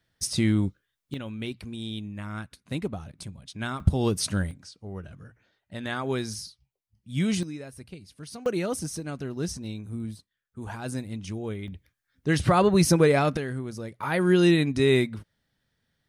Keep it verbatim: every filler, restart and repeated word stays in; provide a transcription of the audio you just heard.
to, you know, make me not think about it too much, not pull its strings or whatever. And that was usually that's the case. For somebody else that's sitting out there listening who's who hasn't enjoyed, there's probably somebody out there who was like, I really didn't dig